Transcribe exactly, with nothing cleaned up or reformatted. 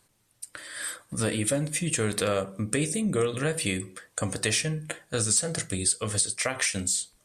The event featured a "Bathing Girl Revue" competition as the centerpiece of its attractions.